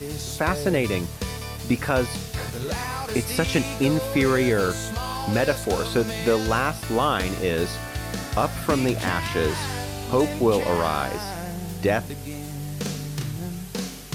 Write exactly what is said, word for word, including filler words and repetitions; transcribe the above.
fascinating because it's such an inferior metaphor. So the last line is, up from the ashes, hope will arise, death